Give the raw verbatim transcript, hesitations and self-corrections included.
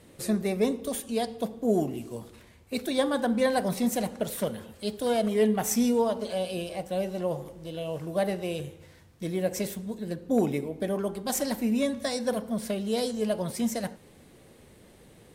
De eventos y actos públicos. Esto llama también a la conciencia de las personas. Esto es a nivel masivo, a, a, a través de los, de los lugares de, de libre acceso del público. Pero lo que pasa en las viviendas es de responsabilidad y de la conciencia de las personas.